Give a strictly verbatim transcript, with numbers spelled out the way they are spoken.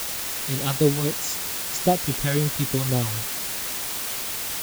In other words, start preparing people now.